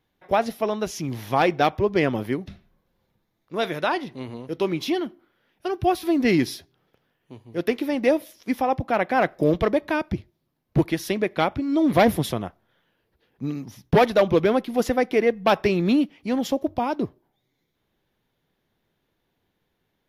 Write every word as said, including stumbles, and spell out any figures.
quase falando assim, vai dar problema, viu? Não é verdade? Uhum. Eu tô mentindo? Eu não posso vender isso. Uhum. Eu tenho que vender e falar pro cara, cara, compra backup. Porque sem backup não vai funcionar. Pode dar um problema que você vai querer bater em mim e eu não sou culpado.